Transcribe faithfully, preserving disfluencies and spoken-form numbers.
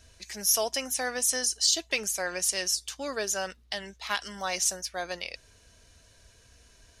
consulting services, shipping services, tourism, and patent license revenue.